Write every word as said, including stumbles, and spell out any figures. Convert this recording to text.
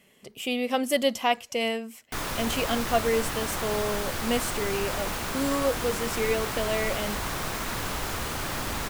She becomes a detective, and she uncovers this whole mystery of who was the serial killer, and